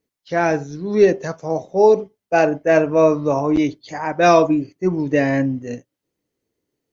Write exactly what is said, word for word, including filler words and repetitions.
که از روی تفاخر بر دروازه‌های کعبه آویخته بودند.